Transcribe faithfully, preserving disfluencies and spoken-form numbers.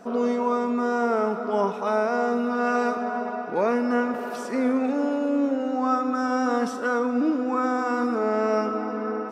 وما طحاها ونفس